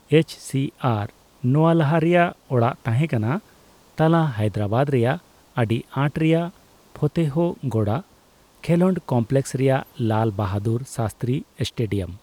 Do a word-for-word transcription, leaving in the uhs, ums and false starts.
H C ᱟᱨ ᱱᱚᱣᱟ ᱞᱟᱦᱟ ᱨᱮᱭᱟᱜ ᱚᱲᱟᱜ ᱛᱟᱦᱮᱸ ᱠᱟᱱᱟ ᱛᱟᱞᱟ ᱦᱟᱭᱫᱨᱟᱵᱟᱫ ᱨᱮᱭᱟᱜ ᱟᱹᱰᱤ ᱟᱸᱴ ᱨᱮᱭᱟᱜ ᱯᱷᱚᱛᱮᱦᱚ ᱜᱚᱰᱟ ᱠᱷᱮᱞᱚᱸᱰ ᱠᱚᱢᱯᱞᱮᱠᱥ ᱨᱮᱭᱟᱜ ᱞᱟᱞ ᱵᱟᱦᱟᱫᱩᱨ ᱥᱟᱥᱛᱨᱤ ᱥᱴᱮᱰᱤᱭᱟᱢ ᱾